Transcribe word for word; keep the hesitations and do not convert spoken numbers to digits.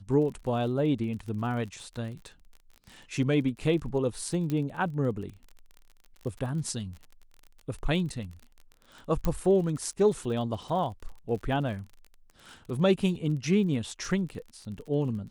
brought by a lady into the marriage state. She may be capable of singing admirably, of dancing, of painting, of performing skillfully on the harp or piano, of making ingenious trinkets and ornaments.